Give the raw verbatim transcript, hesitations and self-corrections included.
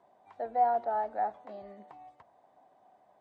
The vowel digraph in